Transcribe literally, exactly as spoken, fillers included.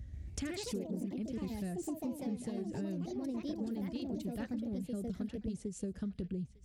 Attached to it was an empty purse, Conso's own, one indeed, which in fact Morn held the hundred pieces so comfortably.